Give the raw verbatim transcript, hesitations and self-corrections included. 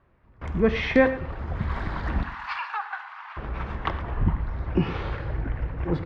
Yo shit.